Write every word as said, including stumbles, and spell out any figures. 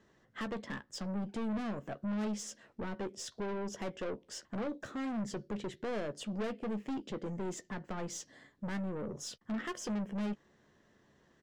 habitats, and we do know that mice, rabbits, squirrels, hedgehogs and all kinds of British birds regularly featured in these advice manuals. And I have some information